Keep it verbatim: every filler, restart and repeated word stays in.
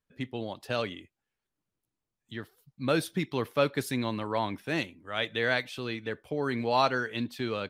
people won't tell you. You're, most people are focusing on the wrong thing, right? They're actually, they're pouring water into a